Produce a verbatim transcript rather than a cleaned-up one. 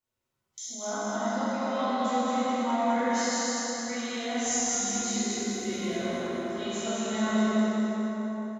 Well, I hope you all enjoyed my first three D S YouTube video. Please let me know if